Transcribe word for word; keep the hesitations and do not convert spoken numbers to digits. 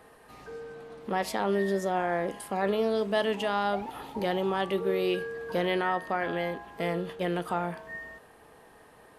My challenges are finding a better job, getting my degree, getting an apartment, and getting a car.